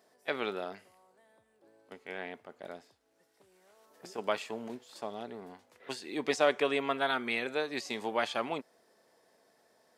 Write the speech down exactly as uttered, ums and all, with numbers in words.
É verdade. Porque ganha para caralho. Mas ele baixou muito o salário, mano. Eu pensava que ele ia mandar na merda e assim, vou baixar muito.